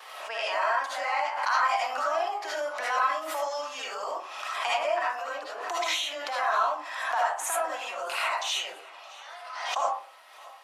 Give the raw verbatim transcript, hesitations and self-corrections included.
Wait, today I am going to blindfold you, and then I'm going to push you down, but somebody will catch you. Oh.